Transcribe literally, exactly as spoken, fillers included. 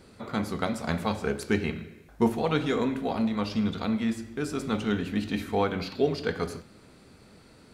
kannst du ganz einfach selbst beheben. Bevor du hier irgendwo an die Maschine dran gehst, ist es natürlich wichtig, vorher den Stromstecker zu